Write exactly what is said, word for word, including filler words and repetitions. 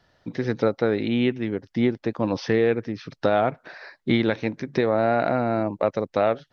Se trata de ir, divertirte, conocer, disfrutar y la gente te va a, a tratar